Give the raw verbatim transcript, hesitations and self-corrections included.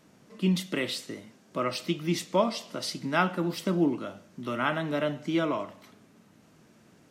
Quins preste, però estic dispost a signar el que vostè vulga, donant en garantia l'hort.